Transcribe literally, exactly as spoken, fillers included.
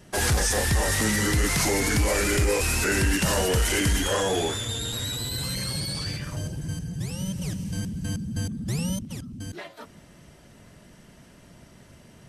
As I pop into the club, we light it up. Eight hour, eight hour.